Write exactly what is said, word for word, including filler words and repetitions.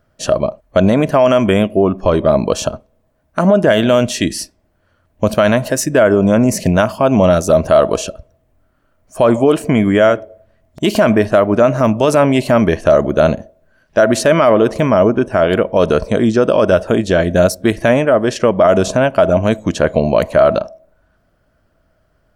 شوم و نمیتوانم به این قول پایبند باشم. اما دلیل آن چیست؟ مطمئنا کسی در دنیا نیست که نخواهد منظم تر باشد. فای ولف میگوید یکم بهتر بودن هم بازم یکم بهتر بودنه. در بیشتر مقالاتی که مربوط به تغییر عادات یا ایجاد عادت‌های جدید است، بهترین روش را برداشتن قدم‌های کوچک عنوان کردند.